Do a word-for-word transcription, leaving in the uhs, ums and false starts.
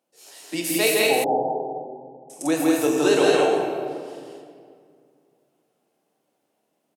Be faithful with, with the little,